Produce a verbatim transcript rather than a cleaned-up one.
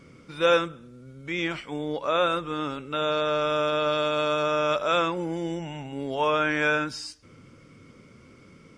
يذبح أبناءهم ويستحيي